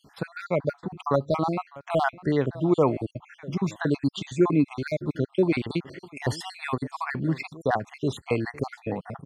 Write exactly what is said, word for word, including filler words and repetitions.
Ferrara ha battuto l'Atalanta per due a uno. Giuste le decisioni dell'arbitro Toveri che assegna un rigore blu fischiato e Spelle Carmona.